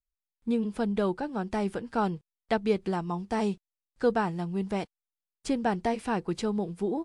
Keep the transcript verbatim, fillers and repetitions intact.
Nhưng phần đầu các ngón tay vẫn còn, đặc biệt là móng tay, cơ bản là nguyên vẹn. Trên bàn tay phải của Châu Mộng Vũ